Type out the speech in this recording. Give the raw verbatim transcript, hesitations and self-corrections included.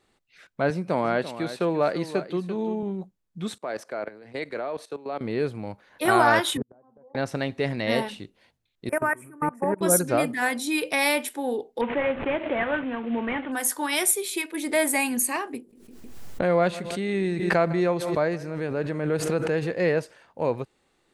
Mas então, eu acho que o celular, isso é tudo dos pais, cara. Regrar o celular mesmo, Eu a acho atividade da criança na é. internet, isso Eu acho que tudo tem uma que ser boa regularizado. possibilidade é, tipo, oferecer telas em algum momento, mas com esses tipos de desenho, sabe? É, Eu acho que cabe aos pais, na verdade, a melhor estratégia é essa. Ó,